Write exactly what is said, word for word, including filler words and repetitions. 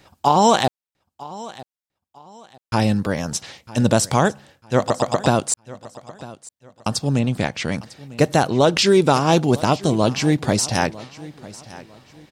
All all all high-end brands. And the best part, they're about they're about responsible manufacturing. Get that luxury vibe without the luxury price tag.